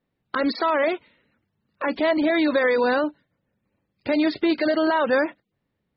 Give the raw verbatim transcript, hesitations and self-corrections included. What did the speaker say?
I'm sorry. I can't hear you very well. Can you speak a little louder?